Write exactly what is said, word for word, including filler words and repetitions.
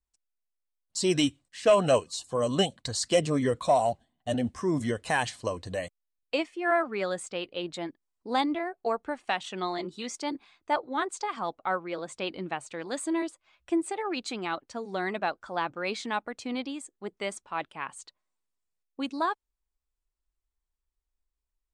See the show notes for a link to schedule your call and improve your cash flow today. If you're a real estate agent, lender, or professional in Houston that wants to help our real estate investor listeners, consider reaching out to learn about collaboration opportunities with this podcast. We'd love